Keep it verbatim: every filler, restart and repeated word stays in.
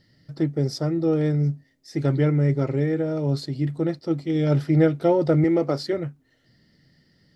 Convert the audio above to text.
Estoy pensando en si cambiarme de carrera o seguir con esto que al fin y al cabo también me apasiona.